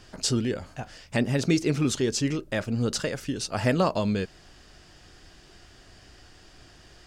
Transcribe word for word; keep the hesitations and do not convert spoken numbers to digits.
tidligere. Ja. Han, hans mest indflydelsesrige artikel er fra nitten treogfirs og handler om...